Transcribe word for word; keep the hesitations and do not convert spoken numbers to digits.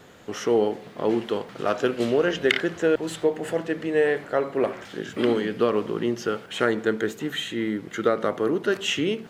un show auto la Târgu Mureș decât cu scopul foarte bine calculat. Deci nu e doar o dorință așa intempestiv și ciudat apărută, ci